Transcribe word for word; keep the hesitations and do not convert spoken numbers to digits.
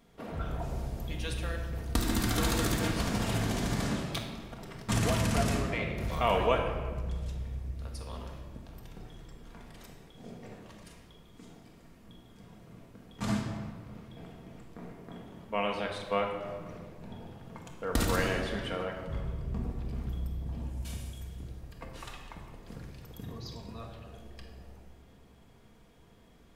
You just turned. One friendly remaining. Oh, what? That's Ivana. Ivana's next to Buck. They're right next to each other.